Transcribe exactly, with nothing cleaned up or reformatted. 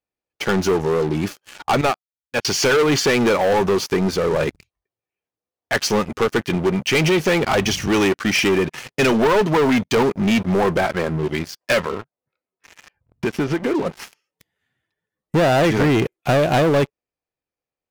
turns over a leaf. I'm not necessarily saying that all of those things are like excellent and perfect and wouldn't change anything. I just really appreciated, in a world where we don't need more Batman movies ever, this is a good one. Yeah, I agree. I, I like